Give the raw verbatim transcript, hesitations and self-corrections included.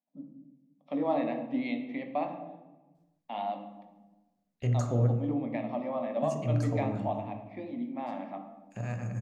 เขาเรียกว่าอะไรนะ ดี เอ็น คริปต์ ปะอ่าอ่าผมผ encode มไม่รู้เหมือนกันเขาเรียกว่าอะไรแต่ว่าน่าจะ มันเป็นการ encode ถอดรหัสเครื่อง Enigma ครับ